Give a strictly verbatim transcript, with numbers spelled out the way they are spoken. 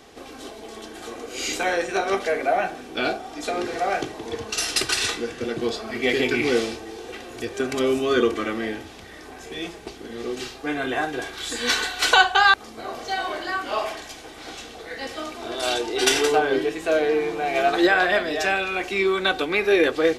¿Sí sabes si sabemos que graban? ¿Ah? ¿Sí sabemos que graban? Esta es la cosa. Aquí, aquí, este aquí. Es nuevo. Este es nuevo modelo para mí. Sí. Bueno, Alejandra. Ah, ella sí sabe una gran... Ya, déjeme echar aquí una tomita y después